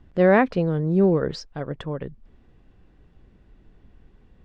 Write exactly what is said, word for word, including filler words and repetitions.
They're acting on yours, I retorted.